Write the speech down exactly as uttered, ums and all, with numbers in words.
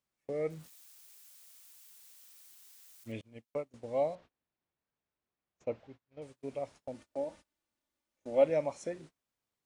Mais je n'ai pas de bras. Ça coûte neuf dollars trente-trois pour aller à Marseille.